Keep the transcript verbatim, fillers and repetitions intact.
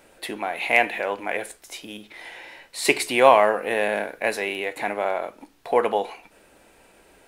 to my handheld, my F T sixty R, uh, as a, a kind of a portable